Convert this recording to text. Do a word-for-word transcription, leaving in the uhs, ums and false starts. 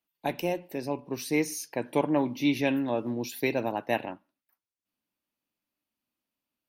Aquest és el procés que torna oxigen a l'atmosfera de la Terra.